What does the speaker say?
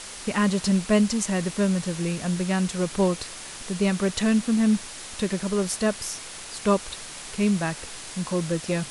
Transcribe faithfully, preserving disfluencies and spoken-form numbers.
The adjutant bent his head affirmatively and began to report that the Emperor turned from him, took a couple of steps, stopped, came back, and called Berthier.